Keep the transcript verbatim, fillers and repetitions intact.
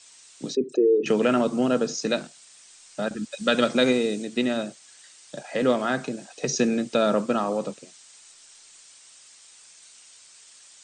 وسبت شغلانه مضمونه، بس لا، بعد بعد ما تلاقي ان الدنيا حلوه معاك، هتحس ان انت ربنا عوضك يعني.